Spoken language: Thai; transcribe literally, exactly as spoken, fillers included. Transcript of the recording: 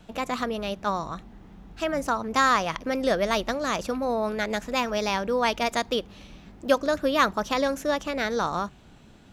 แกจะทำยังไงต่อให้มันซ้อมได้อะมันเหลือเวลาอีกตั้งหลายชั่วโมงนัดนักแสดงไว้แล้วด้วยแกจะติดยกเลิกทุกอย่างเพราะแค่เรื่องเสื้อแค่นั้นหรอ